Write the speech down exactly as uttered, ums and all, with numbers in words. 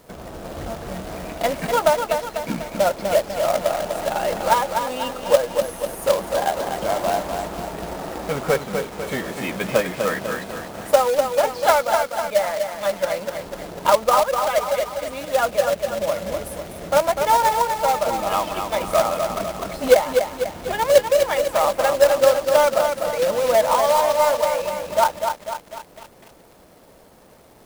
And so about to get, about to get you on our side. Last week was, was so sad. It was a quick, quick, quick treat receipt, but tell you the story first. So, let's start about to get my drink. I was all excited, because usually I'll get like in the morning. But I'm like, you know what, I want Starbucks. I don't want myself. Yeah, yeah. But I'm going to treat myself, and I'm going to go to Starbucks. And we went all out of our way. Got, got, got, got.